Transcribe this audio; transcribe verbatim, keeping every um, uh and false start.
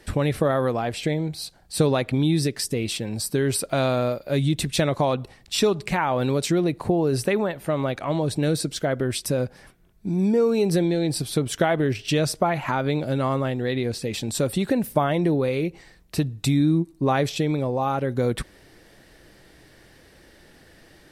twenty-four hour live streams. So like music stations, there's a, a YouTube channel called Chilled Cow. And what's really cool is they went from like almost no subscribers to millions and millions of subscribers just by having an online radio station. So if you can find a way to do live streaming a lot or go to